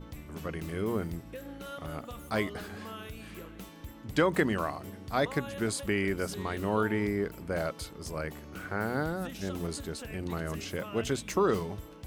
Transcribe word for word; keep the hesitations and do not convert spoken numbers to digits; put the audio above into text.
everybody knew. And uh, I don't get me wrong, I could just be this minority that was like, huh, and was just in my own shit, which is true.